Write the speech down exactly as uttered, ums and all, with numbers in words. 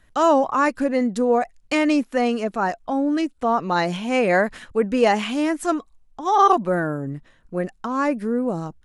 Oh, I could endure anything if I only thought my hair would be a handsome auburn when I grew up.